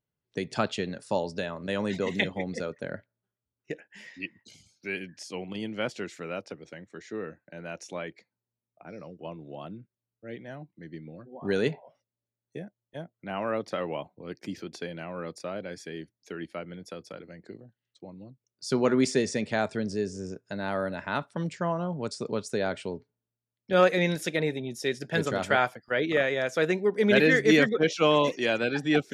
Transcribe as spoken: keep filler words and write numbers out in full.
they touch it and it falls down. They only build new homes out there. Yeah. It's only investors for that type of thing, for sure. And that's like, I don't know, one one right now, maybe more. Wow. Really? Yeah, yeah. An hour outside. Well, like Keith would say, an hour outside. I say thirty-five minutes outside of Vancouver. It's one one. So what do we say Saint Catharines is, is an hour and a half from Toronto? What's the what's the actual? No, I mean it's like anything you'd say. It depends the on the traffic, right? Yeah, yeah. So I think we're. I mean, that if is you're, the if you're official. Yeah, that is the